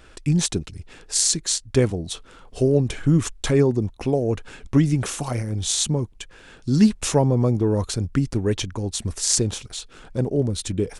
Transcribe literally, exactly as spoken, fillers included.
Instantly, six devils, horned, hoofed, tailed, and clawed, breathing fire and smoked, leaped from among the rocks and beat the wretched goldsmith senseless and almost to death.